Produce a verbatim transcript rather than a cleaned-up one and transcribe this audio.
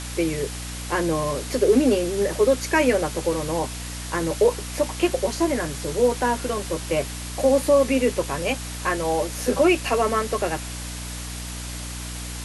っていう、あの、ちょっと海にほど近いようなところの、あの、お、そこ結構おしゃれなんですよ。ウォーターフロントって、高層ビルとかね、あの、すごいタワマンとかが